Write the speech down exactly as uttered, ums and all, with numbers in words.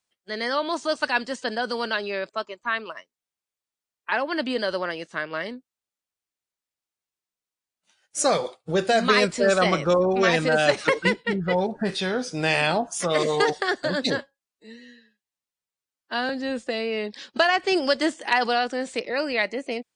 And it almost looks like I'm just another one on your fucking timeline. I don't want to be another one on your timeline. So, with that My being said, I'm going to go My and uh, delete these old pictures now. So, thank you. I'm just saying. But I think what this, I, what I was going to say earlier, at this